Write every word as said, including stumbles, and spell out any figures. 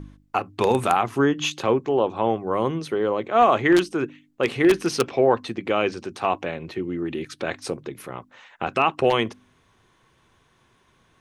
above average total of home runs, where you're like, oh, here's the like here's the support to the guys at the top end who we really expect something from. At that point,